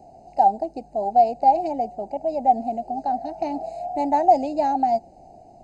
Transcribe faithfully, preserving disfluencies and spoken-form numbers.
cận các dịch vụ về y tế hay là dịch vụ kết nối gia đình thì nó cũng còn khó khăn, nên đó là lý do mà